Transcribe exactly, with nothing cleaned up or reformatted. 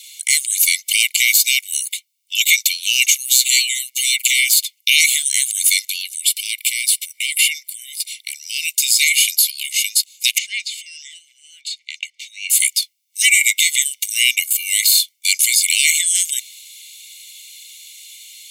Everything Podcast Network. Looking to launch or scale your podcast? I Hear Everything delivers podcast production, growth, and monetization solutions that transform your words into profit. Ready to give your brand a voice? Then visit I Hear Everything.